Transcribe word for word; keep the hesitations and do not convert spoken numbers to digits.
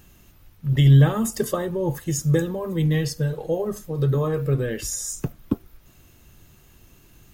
The last five of his Belmont winners were all for the Dwyer brothers.